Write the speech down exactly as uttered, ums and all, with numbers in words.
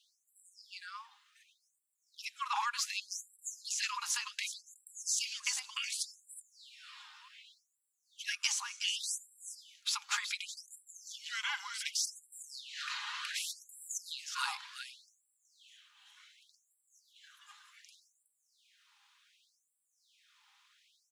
You know? You know, one of the hardest things is they don't want to say, okay, seeing is English. Like, it's like some creepy thing. It's like, like,